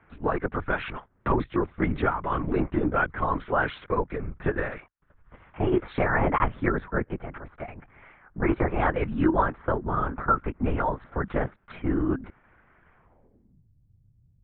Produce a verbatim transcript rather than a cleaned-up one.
like a professional. Post your free job on linkedin.com slash spoken today. Hey, it's Sharon, and here's where it gets interesting. Raise your hand if you want salon perfect nails for just two